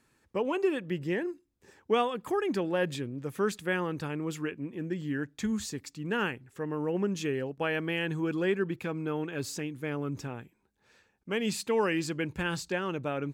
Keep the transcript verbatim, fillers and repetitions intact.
But when did it begin? Well, according to legend, the first Valentine was written in the year two sixty-nine from a Roman jail by a man who would later become known as Saint Valentine. Many stories have been passed down about him